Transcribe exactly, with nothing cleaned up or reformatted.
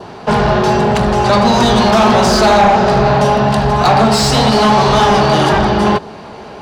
Couple women by my side, I've been sitting on my mind now.